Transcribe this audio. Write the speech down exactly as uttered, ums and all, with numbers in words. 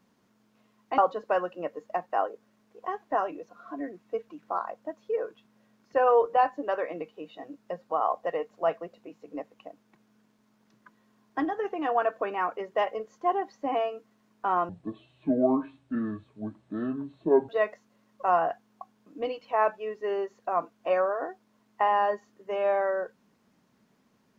And just by looking at this F value. The F value is one hundred fifty-five. That's huge. So that's another indication as well that it's likely to be significant. Another thing I want to point out is that instead of saying um, the source is within subjects, uh, Minitab uses um, error as their